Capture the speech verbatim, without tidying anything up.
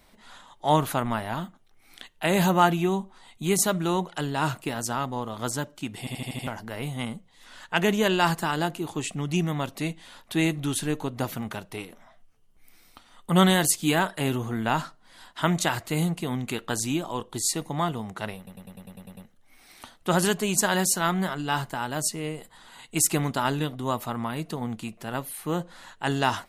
اور فرمایا اے حواریو، یہ سب لوگ اللہ کے عذاب اور غضب کی بھیڑ چڑھ گئے ہیں، اگر یہ اللہ تعالیٰ کی خوشنودی میں مرتے تو ایک دوسرے کو دفن کرتے۔ انہوں نے عرض کیا اے روح اللہ، ہم چاہتے ہیں کہ ان کے قضیے اور قصے کو معلوم کریں۔ تو حضرت عیسیٰ علیہ السلام نے اللہ تعالیٰ سے اس کے متعلق دعا فرمائی تو ان کی طرف اللہ